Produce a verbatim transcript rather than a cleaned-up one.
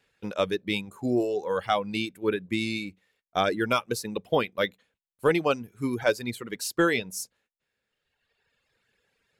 of it being cool or how neat would it be, uh, you're not missing the point. Like, for anyone who has any sort of experience